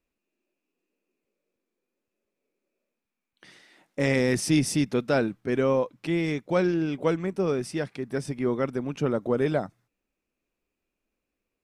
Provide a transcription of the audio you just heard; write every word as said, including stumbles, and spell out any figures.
Eh, sí, sí, total. Pero, ¿qué, cuál, cuál método decías que te hace equivocarte mucho la acuarela?